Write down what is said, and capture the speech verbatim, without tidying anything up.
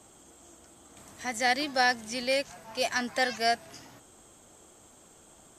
हजारीबाग जिले के अंतर्गत